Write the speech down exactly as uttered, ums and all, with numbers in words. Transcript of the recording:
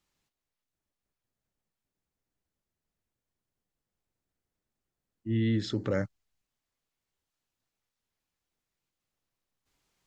Isso, para.